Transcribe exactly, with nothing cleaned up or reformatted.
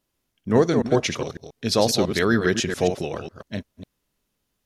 Northern Portugal is also very rich in folklore and